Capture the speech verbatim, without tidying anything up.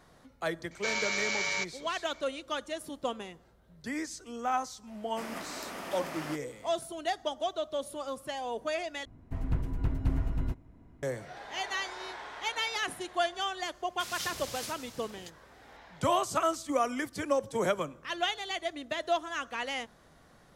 I declare in the name of Jesus. This last month of the year, those hands you are lifting up to heaven,